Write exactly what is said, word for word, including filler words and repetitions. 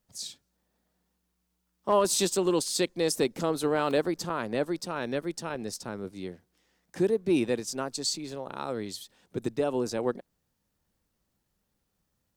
It's, oh, it's just a little sickness that comes around every time, every time, every time this time of year. Could it be that it's not just seasonal allergies, but the devil is at work?